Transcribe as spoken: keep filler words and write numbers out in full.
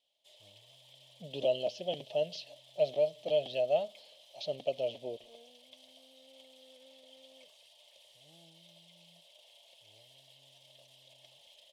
Durant la seva infància es va traslladar a Sant Petersburg.